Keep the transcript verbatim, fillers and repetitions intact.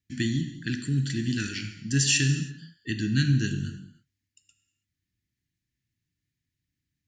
Du pays, elle compte les villages d'Eschen et de Nendel.